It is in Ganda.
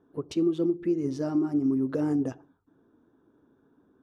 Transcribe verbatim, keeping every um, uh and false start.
ku ttiimu z'omupiira ez'amaanyi mu Uganda.